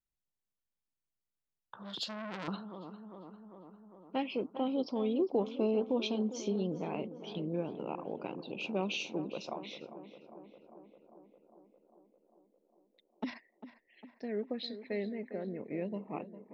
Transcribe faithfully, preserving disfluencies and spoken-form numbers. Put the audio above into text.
这但是但是从英国飞洛杉矶应该挺远的吧？我感觉是不是要十五个小时？对，如果是飞那个纽约的话，